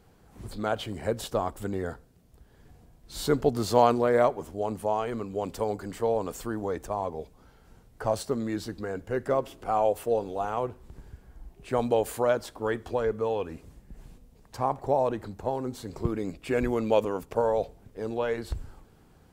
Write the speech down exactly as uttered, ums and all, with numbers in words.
with matching headstock veneer. Simple design layout with one volume and one tone control and a three-way toggle. Custom Music Man pickups, powerful and loud. Jumbo frets, great playability. Top quality components including genuine mother of pearl inlays,